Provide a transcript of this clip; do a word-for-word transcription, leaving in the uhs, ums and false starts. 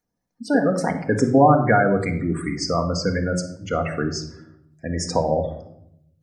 That's what it looks like. It's a blonde guy looking goofy, so I'm assuming that's Josh Freese. And he's tall.